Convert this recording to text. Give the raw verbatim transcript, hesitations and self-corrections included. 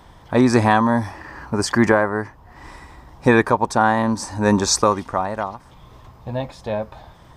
I use a hammer with a screwdriver, hit it a couple times, and then just slowly pry it off. The next step